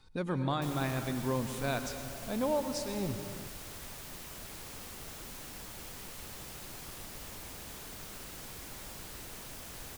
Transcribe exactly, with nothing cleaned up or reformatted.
Never mind my having grown fat. I know all the same.